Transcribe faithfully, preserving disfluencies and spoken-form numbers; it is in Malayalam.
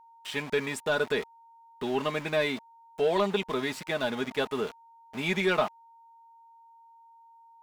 റഷ്യൻ ടെന്നീസ് താരത്തെ ടൂർണമെന്റിനായി പോളണ്ടിൽ പ്രവേശിക്കാൻ അനുവദിക്കാത്തത് നീതികേടാണ്.